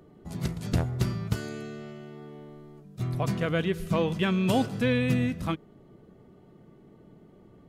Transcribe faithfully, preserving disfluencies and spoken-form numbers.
Trois cavaliers fort bien montés, tranquilles.